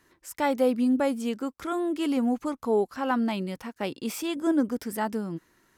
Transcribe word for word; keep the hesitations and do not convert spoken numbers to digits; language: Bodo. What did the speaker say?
स्काइडाइभिं बायदि गोख्रों गेलेमुफोरखौ खालामनायनो थाखाय एसे गोनो गोथो जादों।